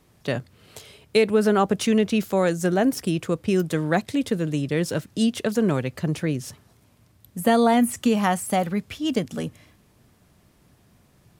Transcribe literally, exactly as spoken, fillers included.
It was an opportunity for Zelensky to appeal directly to the leaders of each of the Nordic countries. Zelensky has said repeatedly